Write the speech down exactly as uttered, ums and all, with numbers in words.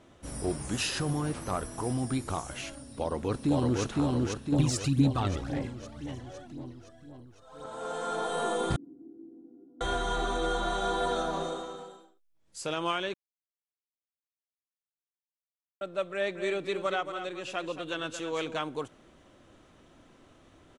ও বিশ্বময় তার ক্রমবিকাশ। পরবর্তী অনুষ্ঠান টিভি বাংলায়। আসসালামু আলাইকুম। ব্রেক বিরতির পরে আপনাদেরকে স্বাগত জানাচ্ছি, ওয়েলকাম করছি।